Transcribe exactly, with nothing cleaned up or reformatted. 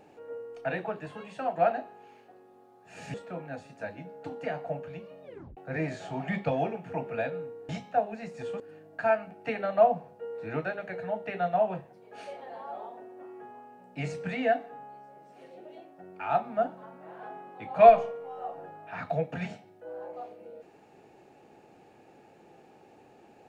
récolte des solutions androany juste amin'ny azo fijaliana tout est accompli résolu daholo ny problème hita ozy izy Jesosy ka ny tenanao zareo tena akaikinao ny tenanao e esprit hein âme et corps accompli